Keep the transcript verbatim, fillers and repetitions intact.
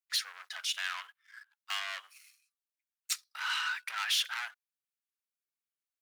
for a touchdown. Um, ah, gosh, I,